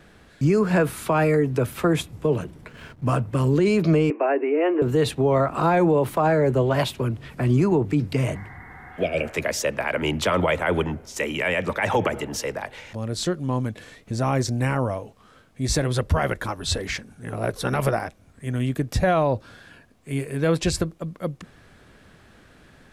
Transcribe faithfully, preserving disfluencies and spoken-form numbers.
You have fired the first bullet, but believe me, by the end of this war, I will fire the last one, and you will be dead. Well, I don't think I said that. I mean, John White, I wouldn't say, I, look, I hope I didn't say that. Well, at a certain moment, his eyes narrow. He said it was a private conversation. You know, that's enough of that. You know, you could tell that was just a, a, a